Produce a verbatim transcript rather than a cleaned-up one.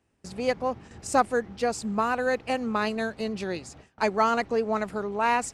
The vehicle suffered just moderate and minor injuries. Ironically, one of her last